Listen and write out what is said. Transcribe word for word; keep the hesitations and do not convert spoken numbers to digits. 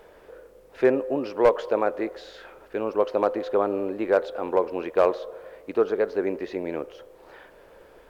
fent uns blocs temàtics, fent uns blocs temàtics que van lligats amb blocs musicals i tots aquests de vint-i-cinc minuts.